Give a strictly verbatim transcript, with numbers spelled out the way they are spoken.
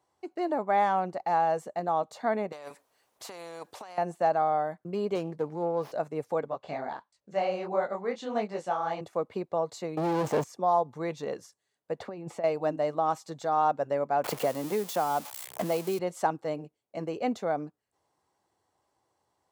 They've been around as an alternative to plans that are meeting the rules of the Affordable Care Act. They were originally designed for people to use as small bridges between, say, when they lost a job and they were about to get a new job, and they needed something in the interim